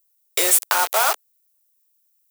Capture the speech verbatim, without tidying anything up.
ist aber